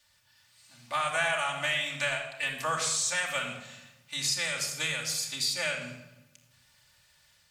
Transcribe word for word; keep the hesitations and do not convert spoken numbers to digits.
And by that I mean that in verse seven, he says this. He said,